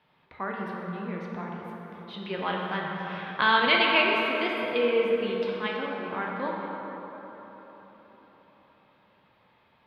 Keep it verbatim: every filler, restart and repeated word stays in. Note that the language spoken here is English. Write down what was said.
parties or New Year's parties. Should be a lot of fun. Um, in any case, this is the title of the article.